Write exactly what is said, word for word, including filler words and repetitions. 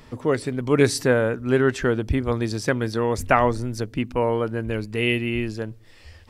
Of course, in the Buddhist uh, literature, the people in these assemblies are always thousands of people, and then there's deities, and